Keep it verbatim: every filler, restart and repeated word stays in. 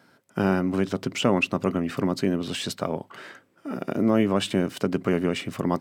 Mówię, dla ty przełącz na program informacyjny, bo coś się stało. No i właśnie wtedy pojawiła się informacja,